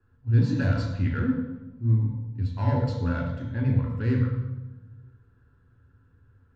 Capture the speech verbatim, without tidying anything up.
This asked Peter, who is always glad to do anyone a favor.